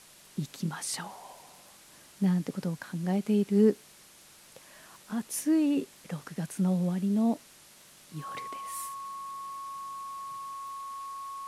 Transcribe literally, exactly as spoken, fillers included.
いきましょうなんてことを考えている暑いろくがつの終わりの夜です。